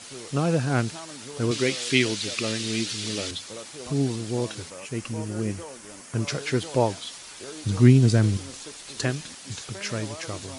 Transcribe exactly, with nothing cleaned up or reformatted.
On either hand, there were great fields of glowing reeds and willows, pools of water shaking in the wind, and treacherous bogs, as green as emeralds, to tempt and to betray the traveller.